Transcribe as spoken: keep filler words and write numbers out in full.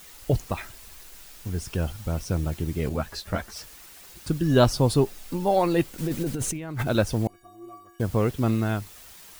åtta. Och vi ska börja sända Gbg Wax Tracks. Tobias har så vanligt blivit lite sen. Eller som vanligt förut, men eh,